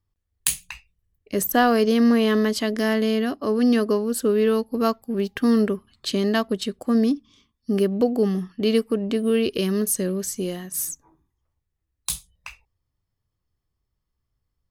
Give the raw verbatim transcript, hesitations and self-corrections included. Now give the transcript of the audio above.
Essaawa eri emu ey'amakya ga leero, obunyogo busuubirwa okuba ku bitundu kyenda ku kikumi ng'ebbugumu liri ku diguli emu Celsius.